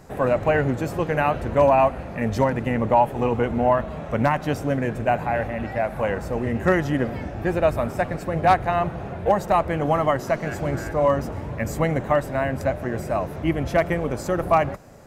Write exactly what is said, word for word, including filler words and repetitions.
For that player who's just looking out to go out and enjoy the game of golf a little bit more, but not just limited to that higher handicap player. So we encourage you to visit us on second swing dot com or stop into one of our Second Swing stores and swing the Carson iron set for yourself. Even check in with a certified